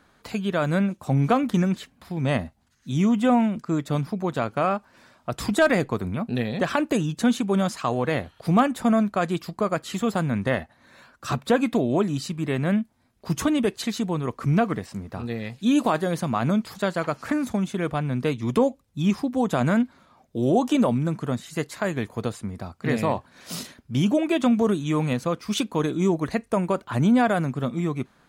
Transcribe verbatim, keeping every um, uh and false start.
택이라는 건강기능식품에 이유정 그 전 후보자가 투자를 했거든요. 네. 근데 한때 이천십오 년 사월에 구만 천 원까지 주가가 치솟았는데 갑자기 또 오월 이십일에는 구천이백칠십 원으로 급락을 했습니다. 네. 이 과정에서 많은 투자자가 큰 손실을 봤는데 유독 이 후보자는 오억이 넘는 그런 시세 차익을 거뒀습니다. 그래서 네. 미공개 정보를 이용해서 주식 거래 의혹을 했던 것 아니냐라는 그런 의혹이